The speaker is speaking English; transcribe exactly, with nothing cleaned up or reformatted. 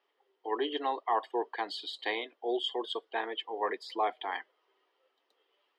Original artwork can sustain all sorts of damage over its lifetime.